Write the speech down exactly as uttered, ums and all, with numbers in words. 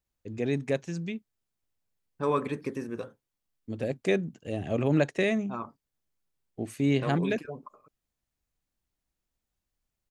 الجريت جاتسبي. هو جريت جاتسبي ده. متأكد؟ يعني اقولهم لك تاني. اه وفي طب قول هاملت كده.